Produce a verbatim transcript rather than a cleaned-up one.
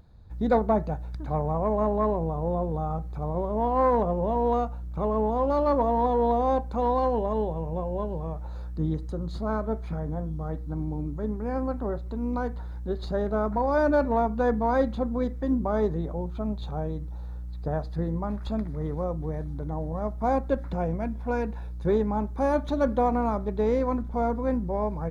Niitä on näitä talalalalala, talalalalala, talalalalala, talalalalala. The eastern side of China and white, the moonbeam in the western night. They say the boy that loved their bride should weeping by the ocean side. Scarce three months and we were wed, and our part the time had fled. Three months passed to the dawn of the day when the proud wind bore my